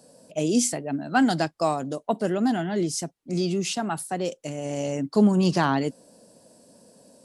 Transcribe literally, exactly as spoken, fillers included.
e Instagram vanno d'accordo, o perlomeno noi li, gli riusciamo a fare eh, comunicare.